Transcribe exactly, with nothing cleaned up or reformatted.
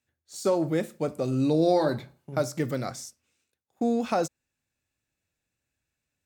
so with what the Lord has given us, who has